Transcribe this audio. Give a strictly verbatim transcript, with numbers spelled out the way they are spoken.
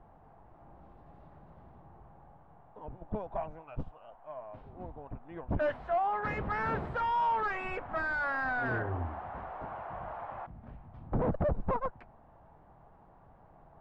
I'm causing this. Uh, we're going to New York City. The Soul Reaper! Soul Reaper! What the fuck?